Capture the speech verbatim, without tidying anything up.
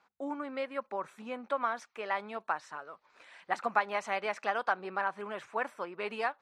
uno coma cinco por ciento más que el año pasado. Las compañías aéreas, claro, también van a hacer un esfuerzo. Iberia